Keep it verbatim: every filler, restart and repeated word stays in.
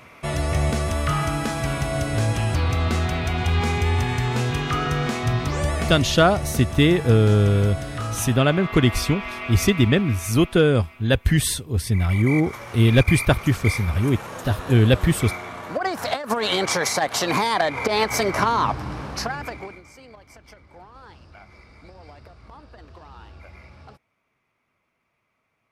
Putain de chat, c'était... Euh, c'est dans la même collection et c'est des mêmes auteurs. Lapus au scénario et Lapus Tartuffe au scénario et tar, euh, Lapus au... What if every intersection had a dancing cop? Traffic wouldn't seem like such a grind, more like a bump and grind.